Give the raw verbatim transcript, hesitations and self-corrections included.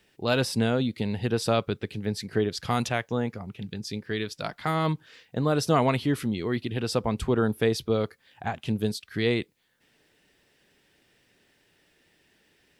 let us know. You can hit us up at the Convincing Creatives contact link on convincing creatives dot com and let us know. I want to hear from you. Or you could hit us up on Twitter and Facebook at Convinced Create.